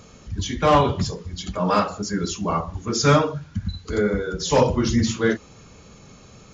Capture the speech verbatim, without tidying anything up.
Digital, a Comissão de Política Digital há de fazer a sua aprovação, só depois disso é